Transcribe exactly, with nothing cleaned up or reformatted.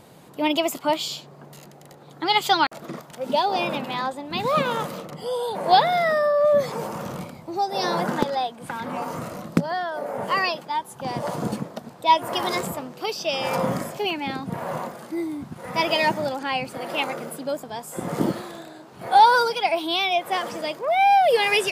You want to give us a push? I'm going to film our... We're going, and Mal's in my lap. Whoa! I'm holding on with my legs on her. Whoa. All right, that's good. Dad's giving us some pushes. Come here, Mal. Gotta get her up a little higher so the camera can see both of us. Oh, look at her hand. It's up. She's like, woo! You want to raise your...